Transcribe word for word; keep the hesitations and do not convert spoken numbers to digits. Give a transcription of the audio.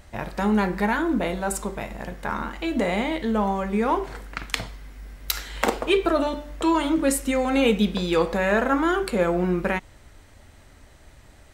Una gran bella scoperta, ed è l'olio. Il prodotto in questione è di Biotherm, che è un brand